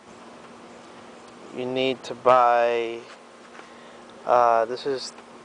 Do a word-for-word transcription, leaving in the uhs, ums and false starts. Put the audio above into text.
you need to buy, uh, this is